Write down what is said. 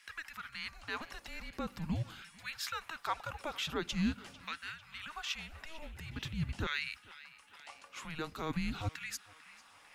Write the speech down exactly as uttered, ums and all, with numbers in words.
මෙතිවරණයෙන් නැවත තේරීපත් වුණු ක්වීන්ස්ලන්ත කම්කරුපක්ෂ රජය අද නිල වශයෙන් තේරුම් දීමට නියමිතයි. ශ්‍රී ලංකාවේ හතළිස්